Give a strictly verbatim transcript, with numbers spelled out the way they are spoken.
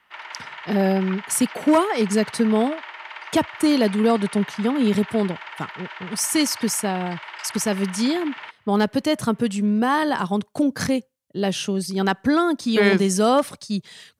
Hem, c'est quoi exactement capter la douleur de ton client et y répondre? Enfin, on on sait ce que ça ce que ça veut dire, mais on a peut-être un peu du mal à rendre concret la chose. Il y en a plein qui ont Mmh. des offres, qui